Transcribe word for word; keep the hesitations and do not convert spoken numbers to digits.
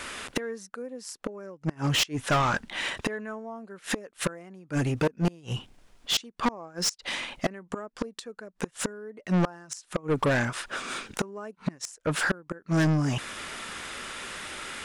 They're as good as spoiled now, she thought. They're no longer fit for anybody but me. She paused and abruptly took up the third and last photograph, the likeness of Herbert Linley.